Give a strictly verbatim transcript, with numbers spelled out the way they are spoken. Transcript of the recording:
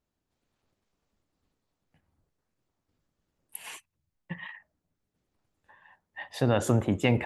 是的，身体健